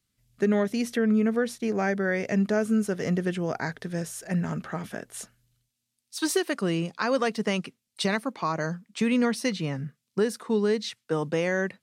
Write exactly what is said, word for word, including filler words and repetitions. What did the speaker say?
the Northeastern University Library, and dozens of individual activists and nonprofits. Specifically, I would like to thank Jennifer Potter, Judy Norsigian, Liz Coolidge, Bill Baird,